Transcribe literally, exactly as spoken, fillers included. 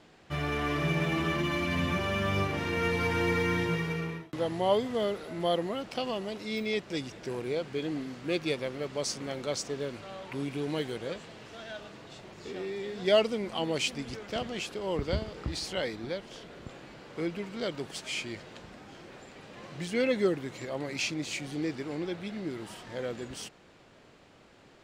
Mavi Marmara tamamen iyi niyetle gitti oraya. Benim medyadan ve basından, gazeteden duyduğuma göre yardım amaçlı gitti ama işte orada İsrailler öldürdüler dokuz kişiyi. Biz öyle gördük ama işin iç yüzü nedir onu da bilmiyoruz herhalde biz.